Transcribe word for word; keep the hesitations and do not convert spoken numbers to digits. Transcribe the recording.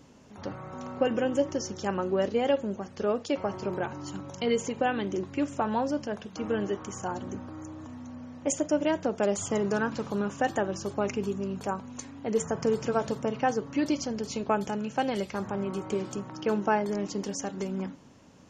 Quel bronzetto si chiama Guerriero con quattro occhi e quattro braccia ed è sicuramente il più famoso tra tutti i bronzetti sardi. È stato creato per essere donato come offerta verso qualche divinità ed è stato ritrovato per caso più di centocinquanta anni fa nelle campagne di Teti, che è un paese nel centro Sardegna.